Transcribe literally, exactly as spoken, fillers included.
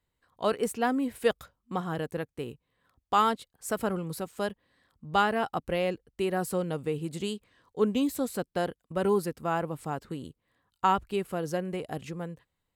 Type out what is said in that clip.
اور اسلامی فقہ مہارت رکھتے پانچ صفر المصفر بارہ اپریل تیرہ سو نوے ہجری انیس سو ستر بروز اتوار وفات ہوئی آپ کے فرزند ارجمند